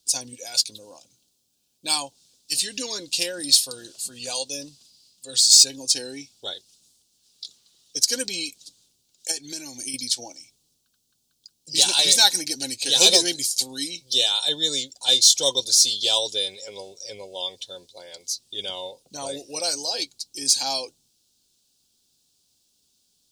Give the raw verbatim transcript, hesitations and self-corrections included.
time you'd ask him to run. Now, if you're doing carries for, for Yeldon versus Singletary, right, it's going to be at minimum eighty twenty. He's yeah, not, I, he's not going to get many carries. Yeah, He'll get maybe three. Yeah, I really I struggle to see Yeldon in the in the long term plans. You know. Now, like, what I liked is how